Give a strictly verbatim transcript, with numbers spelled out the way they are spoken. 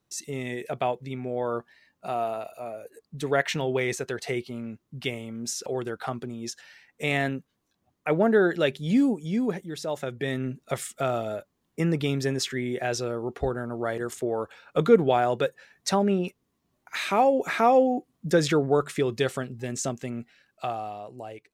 in, about the more uh, uh, directional ways that they're taking games or their companies. And I wonder, like you, you yourself have been a, uh, in the games industry as a reporter and a writer for a good while, but tell me, how, how does your work feel different than something uh, like